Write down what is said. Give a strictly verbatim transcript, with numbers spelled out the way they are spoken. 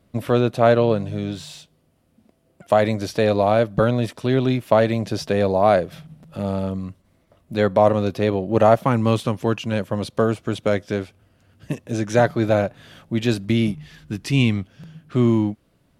for the title and who's fighting to stay alive. Burnley's clearly fighting to stay alive. Um, they're bottom of the table. What I find most unfortunate from a Spurs perspective is exactly that. We just beat the team who